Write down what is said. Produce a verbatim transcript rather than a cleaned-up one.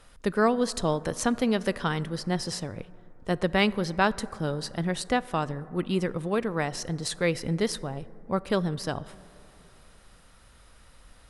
The girl was told that something of the kind was necessary, that the bank was about to close and her stepfather would either avoid arrest and disgrace in this way or kill himself.